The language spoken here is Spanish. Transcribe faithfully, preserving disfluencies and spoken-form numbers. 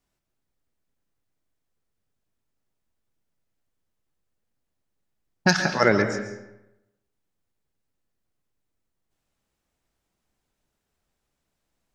Órales.